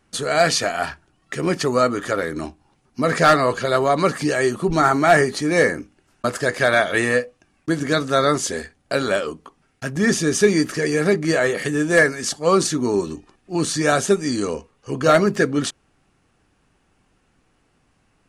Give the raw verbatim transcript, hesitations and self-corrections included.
su-aasha ah kama jawaabi karayno markaan oo kale waa markii ay ku mahmaahi jireen madka karaaciye mid gardaranse alla og haddiise sayidka iyo raggii ay xidideen isqoonsigoodu uu siyaasad iyo hoggaaminta bulshada